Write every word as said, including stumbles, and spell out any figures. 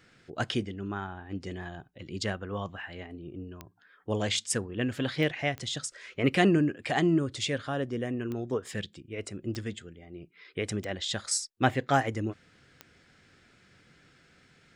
وأكيد إنه ما عندنا الإجابة الواضحة يعني إنه والله إيش تسوي، لأنه في الأخير حياة الشخص يعني كأنه كأنه تشير خالدي لأنه الموضوع فردي يعتمد individual يعني يعتمد على الشخص، ما في قاعدة م...